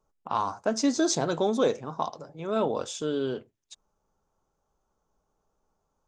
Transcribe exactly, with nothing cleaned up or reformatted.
啊，但其实之前的工作也挺好的，因为我是